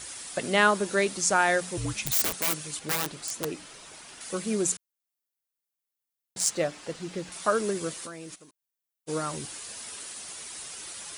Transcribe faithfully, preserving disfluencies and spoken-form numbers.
but now the great desire for which he suffered his want of sleep, for he was stiff that he could hardly refrain from groan.